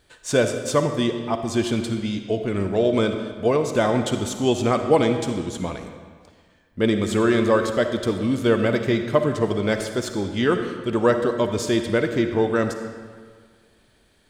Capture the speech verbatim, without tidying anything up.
says some of the opposition to the open enrollment boils down to the schools not wanting to lose money. Many Missourians are expected to lose their Medicaid coverage over the next fiscal year. The director of the state's Medicaid programs